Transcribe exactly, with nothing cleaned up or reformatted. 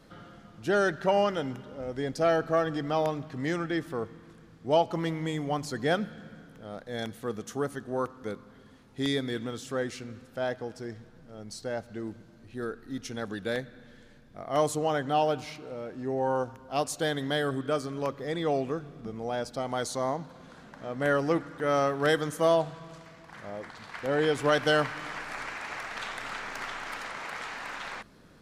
Jared Cohen and uh, the entire Carnegie Mellon community for welcoming me once again uh, and for the terrific work that he and the administration, faculty, and staff do here each and every day. Uh, I also want to acknowledge uh, your outstanding mayor, who doesn't look any older than the last time I saw him, uh, Mayor Luke uh, Raventhal. Uh, there he is right there.